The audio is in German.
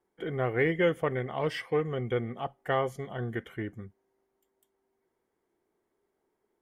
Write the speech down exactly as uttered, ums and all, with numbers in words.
In der Regel von den ausströmenden Abgasen angetrieben.